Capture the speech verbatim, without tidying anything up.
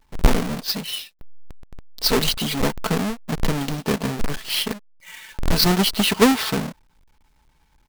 sich. Soll ich dich locken mit dem Lieder der Lerche? Oder soll ich dich rufen